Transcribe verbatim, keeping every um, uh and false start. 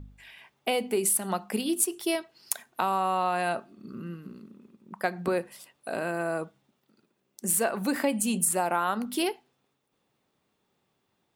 этой самокритики как бы выходить за рамки